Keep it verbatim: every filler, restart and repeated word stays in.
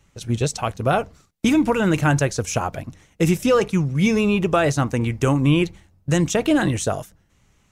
as we just talked about. Even put it in the context of shopping. If you feel like you really need to buy something you don't need, then check in on yourself.